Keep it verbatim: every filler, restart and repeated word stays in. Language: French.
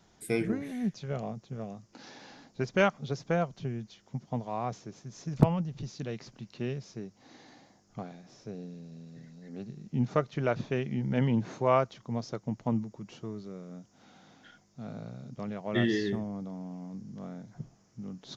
Essaye, Oui, oui, oui, tu verras, tu verras. J'espère, j'espère, tu, tu comprendras. C'est c'est- c'est vraiment difficile à expliquer. C'est, ouais, c'est. Mais une fois que tu l'as fait, une- même une fois, tu commences à comprendre beaucoup de choses euh, euh, dans les et relations, dans, ouais, dans ce